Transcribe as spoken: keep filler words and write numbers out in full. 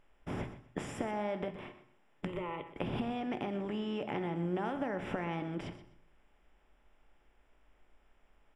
said that him and Lee and another friend